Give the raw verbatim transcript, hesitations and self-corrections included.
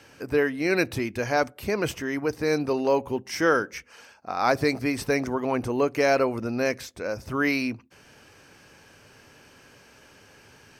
their unity, to have chemistry within the local church. Uh, I think these things we're going to look at over the next uh, three